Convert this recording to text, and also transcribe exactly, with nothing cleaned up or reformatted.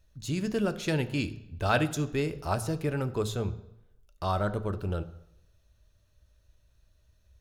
జీవిత లక్ష్యానికి దారి చూపే ఆశాకిరణం కోసం ఆరాటపడుతున్నాను.